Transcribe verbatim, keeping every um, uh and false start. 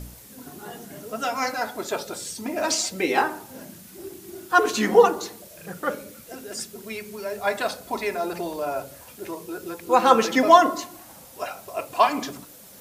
Well, that, that was just a smear. A smear? How much do you want? we, we, I just put in a little... Uh, little, little well, how much do you want? Well, a pint of